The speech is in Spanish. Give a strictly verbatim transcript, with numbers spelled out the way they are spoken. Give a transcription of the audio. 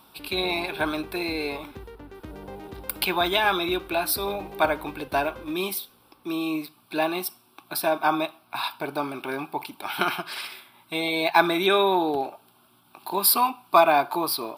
que realmente que vaya a medio plazo para completar mis, mis planes, o sea, a me, ah, perdón, me enredé un poquito, eh, a medio coso para coso,